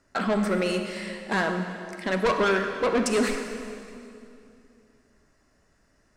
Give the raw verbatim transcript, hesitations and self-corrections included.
at home for me, um, kind of what we're what we're dealing